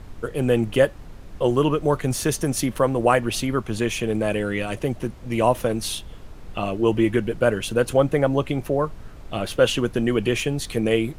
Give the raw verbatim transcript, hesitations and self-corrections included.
and then get a little bit more consistency from the wide receiver position in that area, I think that the offense uh, will be a good bit better. So that's one thing I'm looking for, uh, especially with the new additions. Can they